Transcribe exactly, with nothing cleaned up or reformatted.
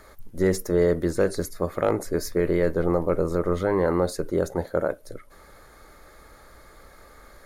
Действия и обязательства Франции в сфере ядерного разоружения носят ясный характер.